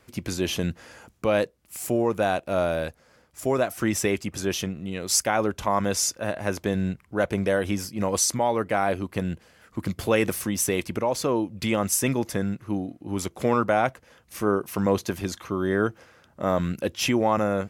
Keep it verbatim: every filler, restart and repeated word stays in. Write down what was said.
position, but for that uh, for that free safety position, you know, Skylar Thomas has been repping there. He's, you know, a smaller guy who can who can play the free safety, but also Deion Singleton, who who was a cornerback for, for most of his career. Um, Achiwana